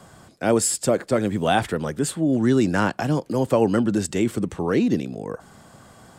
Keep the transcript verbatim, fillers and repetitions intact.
I was talk, talking to people after. I'm like, this will really not. I don't know if I'll remember this day for the parade anymore.